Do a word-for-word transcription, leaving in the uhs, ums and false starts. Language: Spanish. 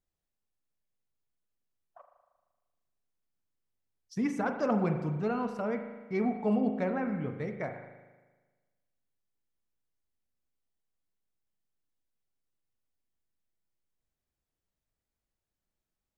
Sí, exacto, la juventud de ahora no sabe qué, bu- cómo buscar en la biblioteca.